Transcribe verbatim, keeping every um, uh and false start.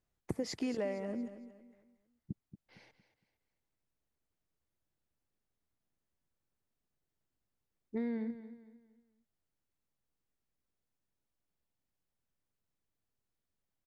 تشكيلة يعني. امم.